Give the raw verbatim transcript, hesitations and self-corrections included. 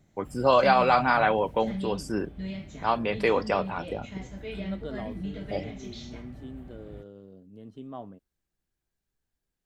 我之后要让他来我工作室，然后免费我教他这样子。那个老师是年轻的年轻貌美。